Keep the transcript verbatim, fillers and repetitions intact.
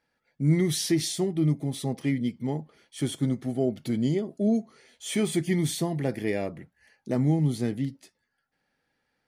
nous cessons de nous concentrer uniquement sur ce que nous pouvons obtenir ou sur ce qui nous semble agréable. L'amour nous invite